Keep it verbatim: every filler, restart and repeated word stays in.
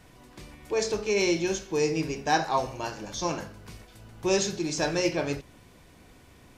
puesto que ellos pueden irritar aún más la zona. Puedes utilizar medicamentos